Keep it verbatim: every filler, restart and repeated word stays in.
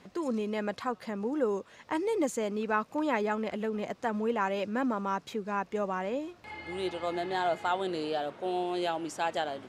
သူ့အနေနဲ့မထောက်ခံဘူးလို့အနှစ်၂၀နီးပါးကွန်းရရောက်တဲ့အလုပ်နဲ့အသက်မွေးလာတဲ့မတ်မာမာဖြူကပြောပါတယ်လူတွေတော်တော်များများတော့စားဝင်တွေကတော့ကွန်းရောက်ပြီးစားကြတယ်